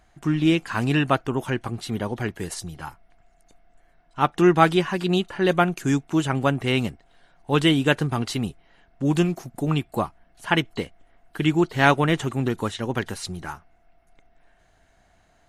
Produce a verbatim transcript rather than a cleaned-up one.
분리의 강의를 받도록 할 방침이라고 발표했습니다. 압둘 바기 하기니 탈레반 교육부 장관 대행은 어제 이 같은 방침이 모든 국공립과 사립대 그리고 대학원에 적용될 것이라고 밝혔습니다.